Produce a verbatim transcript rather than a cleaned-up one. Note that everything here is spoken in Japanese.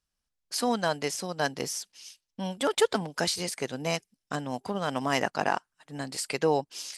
そうなんです、そうなんです。うん、ちょ、ちょっと昔ですけどね、あの、コロナの前だから、あれなんですけど、